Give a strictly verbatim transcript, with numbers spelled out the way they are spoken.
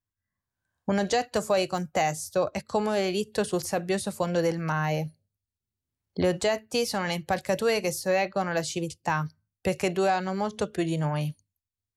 Un oggetto fuori contesto è come un relitto sul sabbioso fondo del mare. Gli oggetti sono le impalcature che sorreggono la civiltà, perché durano molto più di noi.